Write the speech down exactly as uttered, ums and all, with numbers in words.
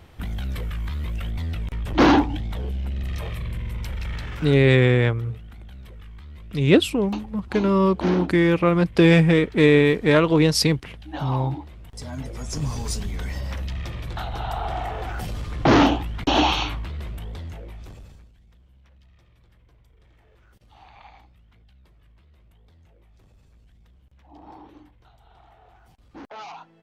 Eh, y eso, más que nada, como que realmente es, eh, es algo bien simple. No.